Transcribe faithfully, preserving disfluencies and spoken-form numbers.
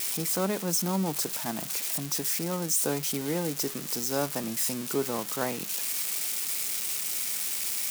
He thought it was normal to panic, and to feel as though he really didn't deserve anything good or great.